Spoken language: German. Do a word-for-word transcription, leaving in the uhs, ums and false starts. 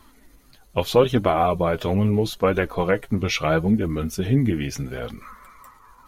Auf solche Bearbeitungen muss bei der korrekten Beschreibung der Münze hingewiesen werden.